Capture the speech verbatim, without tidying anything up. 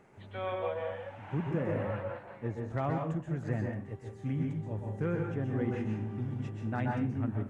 Good Day is proud to present its fleet of third generation Beech nineteen hundred